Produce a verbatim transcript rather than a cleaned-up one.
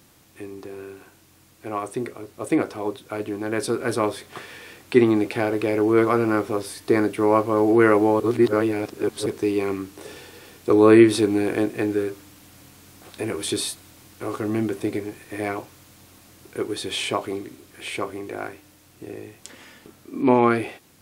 and uh, and I think I, I think I told Adrian that as as I was getting in the car to go to work. I don't know if I was down the drive or where I was. You know, it was the um, the leaves and the and, and the and it was just, I can remember thinking how it was a shocking, a shocking day. Yeah, my